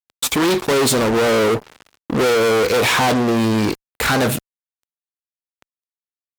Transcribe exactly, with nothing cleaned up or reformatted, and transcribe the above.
three plays in a row where it had me kind of